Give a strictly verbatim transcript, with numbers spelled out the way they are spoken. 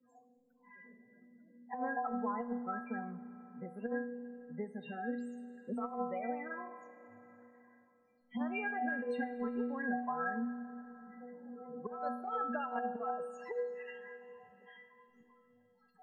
And then a wild mushroom visitor, visitors, with all their animals? Have you ever heard the term, were you born in a barn? Well, the Son of God was.